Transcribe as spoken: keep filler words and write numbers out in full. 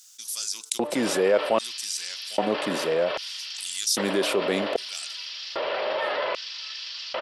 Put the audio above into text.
fazer o que eu quiser, quando eu quiser, como eu quiser. E isso me deixou bem empolgado.